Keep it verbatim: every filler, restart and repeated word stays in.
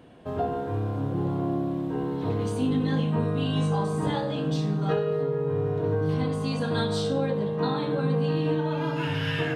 I've seen a million movies all selling true love, fantasies I'm not sure that I'm worthy of.